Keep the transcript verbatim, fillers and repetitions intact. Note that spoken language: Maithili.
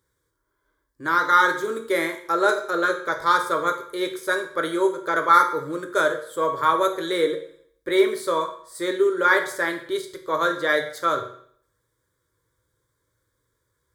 नागार्जुनकेँ अलग अलग कथासभक एक सङ्ग प्रयोग करबाक हुनकर स्वभावक लेल प्रेमसँ सेलुलॉयड साइंटिस्ट कहल जाइत छल।